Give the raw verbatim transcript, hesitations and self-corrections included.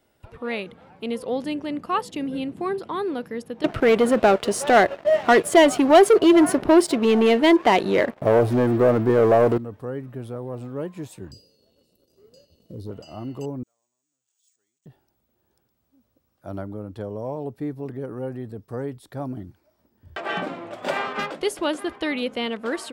Parade. In his Old England costume, he informs onlookers that the parade is about to start. Hart says he wasn't even supposed to be in the event that year. I wasn't even going to be allowed in the parade because I wasn't registered. I said, I'm going and I'm going to tell all the people to get ready, the parade's coming. This was the thirtieth anniversary